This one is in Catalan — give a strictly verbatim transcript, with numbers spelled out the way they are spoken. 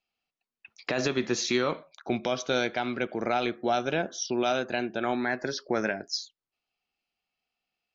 Casa-habitació composta de cambra, corral i quadra, solar de trenta-nou metres quadrats.